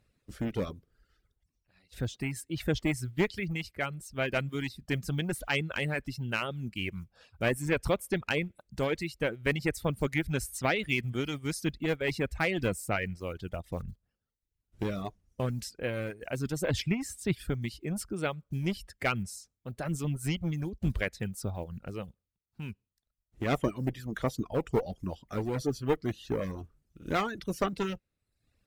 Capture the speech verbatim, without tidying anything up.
gefühlt haben. Ich verstehe es ich versteh's wirklich nicht ganz, weil dann würde ich dem zumindest einen einheitlichen Namen geben. Weil es ist ja trotzdem eindeutig, da, wenn ich jetzt von Forgiveness zwei reden würde, wüsstet ihr, welcher Teil das sein sollte davon. Ja. Und äh, also das erschließt sich für mich insgesamt nicht ganz. Und dann so ein sieben-Minuten-Brett hinzuhauen. Also, hm. Ja, vor allem auch mit diesem krassen Outro auch noch. Also das ist wirklich, äh, ja, interessante